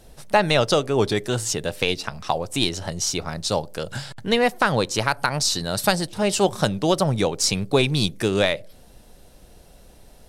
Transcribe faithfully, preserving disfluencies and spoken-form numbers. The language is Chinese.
但没有这首歌我觉得歌词写得非常好，我自己也是很喜欢这首歌。那因为范玮琪她当时呢算是推出很多这种友情闺蜜歌，哎，